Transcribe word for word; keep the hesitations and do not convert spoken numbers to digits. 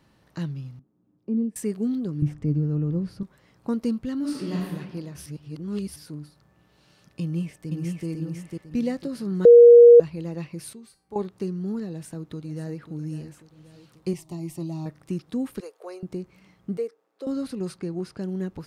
Amén. En el segundo misterio doloroso contemplamos la flagelación de Jesús. En este en misterio, este Pilatos manda flagelar a Jesús por temor a las autoridades judías. Esta es la actitud frecuente de todos los que buscan una posición